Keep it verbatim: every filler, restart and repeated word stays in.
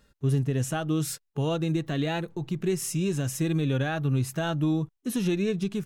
Os interessados podem detalhar o que precisa ser melhorado no Estado e sugerir de que